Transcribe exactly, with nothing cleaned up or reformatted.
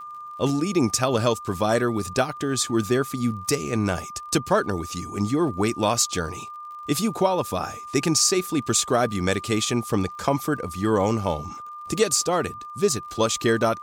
A leading telehealth provider with doctors who are there for you day and night to partner with you in your weight loss journey. If you qualify, they can safely prescribe you medication from the comfort of your own home. To get started, visit plushcare dot